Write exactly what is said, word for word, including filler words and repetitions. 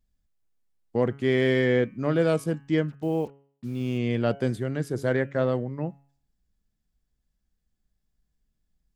porque no le das el tiempo ni la atención necesaria a cada uno.